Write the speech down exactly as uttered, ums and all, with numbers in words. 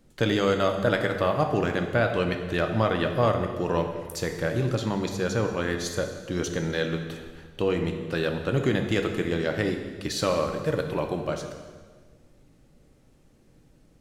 Kuuntelijoina tällä kertaa Apulehden päätoimittaja Marja Aarnipuro sekä Ilta-Sanomissa ja Seuralehdessä työskennellyt toimittaja, mutta nykyinen tietokirjailija Heikki Saari. Tervetuloa kumpaiset.